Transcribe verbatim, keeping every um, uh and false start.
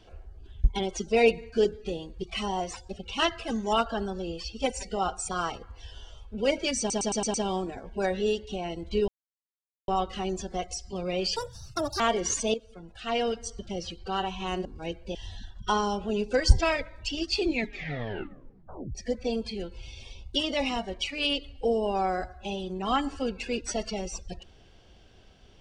And it's a very good thing, because if a cat can walk on the leash, he gets to go outside with his owner, where he can do all kinds of exploration. And the cat is safe from coyotes because you've got a hand right there. Uh, when you first start teaching your cat, it's a good thing to either have a treat or a non-food treat, such as a